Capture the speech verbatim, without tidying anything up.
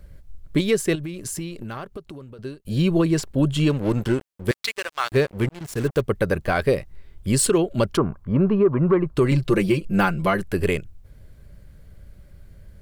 PSLV C நாற்பத்து ஒன்பது EOS பூஜ்யம் ஒன்று வெற்றிகரமாக விண்ணில் செலுத்தப்பட்டதற்காக இஸ்ரோ மற்றும் இந்திய விண்வெளித் தொழில் துறையை நான் வாழ்த்துகிறேன்.